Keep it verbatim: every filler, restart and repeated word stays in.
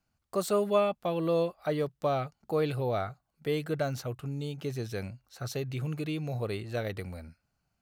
कोचौवा Paulo Ayyappa कोएल्होआ बे गोदान सावथुननि गेजेरजों सासे दिहुनगिरि महरै जागायदोंमोन।